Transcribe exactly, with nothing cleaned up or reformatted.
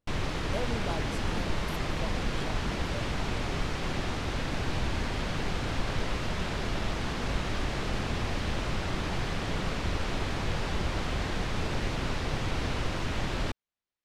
Everybody's hiding from fucking shopping.